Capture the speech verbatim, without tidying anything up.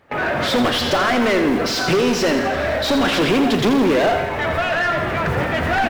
So much time and space and so much for him to do here.